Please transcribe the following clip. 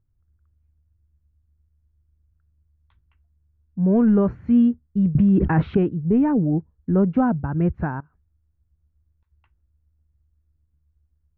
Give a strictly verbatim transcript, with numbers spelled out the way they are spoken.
Mò ń lọ sí ibi àṣẹ ìgbéyàwó lọ́jọ́ Àbámẹ́ta.